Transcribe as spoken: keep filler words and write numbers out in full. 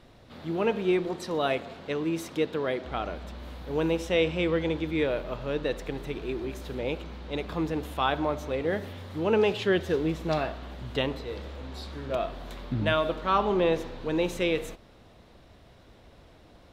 You want to be able to like at least get the right product. And when they say, hey, we're gonna give you a, a hood that's gonna take eight weeks to make, and it comes in five months later, you wanna make sure it's at least not dented and screwed up. Mm-hmm. Now, the problem is, when they say it's